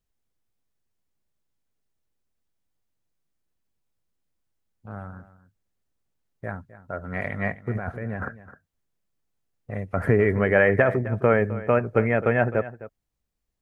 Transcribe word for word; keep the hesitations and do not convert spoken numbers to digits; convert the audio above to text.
À, thế à? Ờ, nghe nghe phức tạp đấy nhỉ. Ê, còn thì mấy cái đấy chắc tôi tôi tôi, tôi nghĩ là tôi nhá.